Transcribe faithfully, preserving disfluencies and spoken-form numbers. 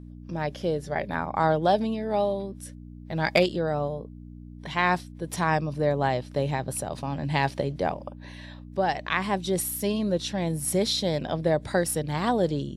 my kids right now. Our eleven-year-olds and our eight-year-old, half the time of their life, they have a cell phone and half they don't. But I have just seen the transition of their personality